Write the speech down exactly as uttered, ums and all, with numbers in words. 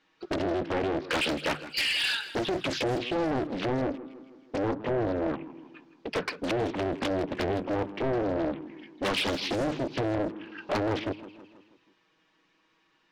говорил, скажем так. Но все-таки сначала я напомню, так должен принять напомню нашим слушателям о наших